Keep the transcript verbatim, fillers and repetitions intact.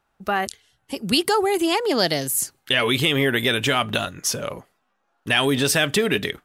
but hey, we go where the amulet is. Yeah, we came here to get a job done, so now we just have two to do.